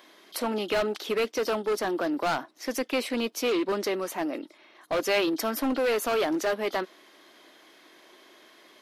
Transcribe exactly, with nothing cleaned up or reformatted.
총리 겸 기획재정부 장관과 스즈키 슈니치 일본 재무상은 어제 인천 송도에서 양자회담